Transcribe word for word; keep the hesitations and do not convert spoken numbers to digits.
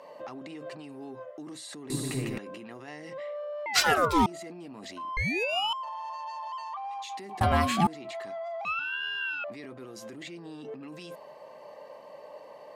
Audioknihu Ursuly Leginové Čaroděj Zeměmoří. Čte Tomáš Juříčka. Vyrobilo sdružení Mluví.